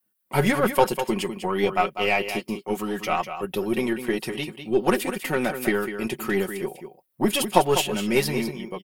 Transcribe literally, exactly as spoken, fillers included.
Have you ever Have felt you ever a twinge of worry about A I taking over your job or diluting your creativity? Well, what if you could turn that fear into creative fuel? We've just published an amazing new ebook